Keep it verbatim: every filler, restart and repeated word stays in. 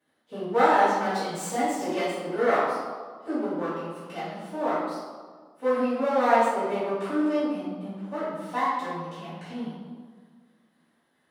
He was much incensed against the girls who were working for Kenneth Forbes, for he realized that they were proving an important factor in the campaign.